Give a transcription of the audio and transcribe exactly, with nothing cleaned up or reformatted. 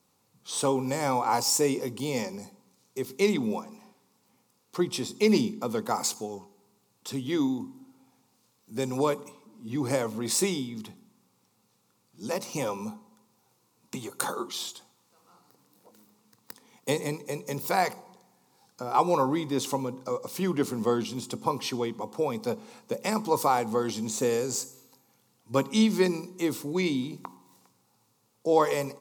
So now I say again, if anyone preaches any other gospel to you than what you have received, let him be accursed. And, and, and in fact, uh, I want to read this from a, a few different versions to punctuate my point. The, the Amplified version says, but even if we or an